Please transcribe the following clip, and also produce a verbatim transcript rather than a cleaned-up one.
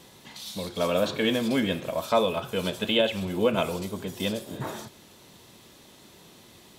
Porque la verdad es que viene muy bien trabajado, la geometría es muy buena, lo único que tiene